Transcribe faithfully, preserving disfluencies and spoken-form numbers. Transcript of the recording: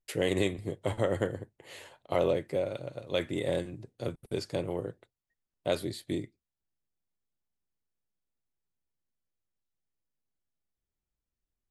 training are are like uh like the end of this kind of work as we speak.